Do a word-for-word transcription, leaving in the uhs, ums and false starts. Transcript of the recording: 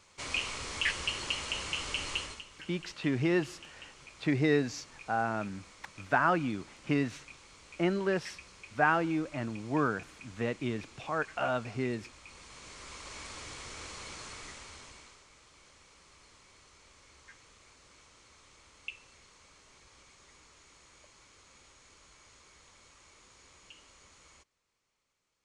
Speaks to his, to his um, value, his endless value and worth that is part of his.